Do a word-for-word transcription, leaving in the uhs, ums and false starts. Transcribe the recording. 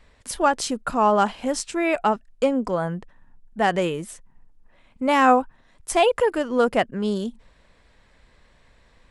It's what you call a history of England, that is. Now, take a good look at me.